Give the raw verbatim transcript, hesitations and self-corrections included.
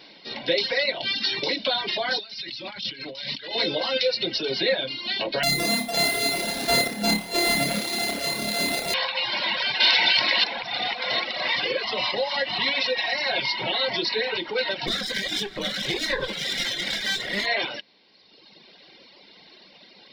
They failed. We found far less exhaustion when going long distances in a It's a Ford Fusion S. Honda standard equipment plus engine part here. Man.